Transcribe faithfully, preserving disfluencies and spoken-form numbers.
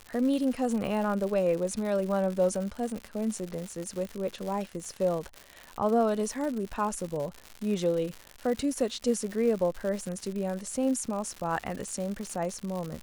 Her meeting Cousin Anne on the way was merely one of those unpleasant coincidences with which life is filled, although it is hardly possible, usually, for two such disagreeable persons to be on the same small spot at the same precise moment.